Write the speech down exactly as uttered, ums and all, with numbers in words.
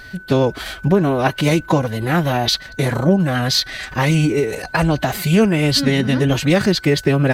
Bueno, aquí hay coordenadas, eh, runas, hay eh, anotaciones de, uh-huh. de, de los viajes que este hombre